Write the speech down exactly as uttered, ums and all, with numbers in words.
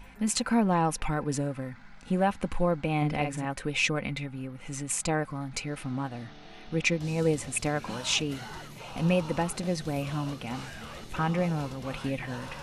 Mister Carlyle's part was over. He left the poor band exiled to a short interview with his hysterical and tearful mother, Richard nearly as hysterical as she, and made the best of his way home again, pondering over what he had heard.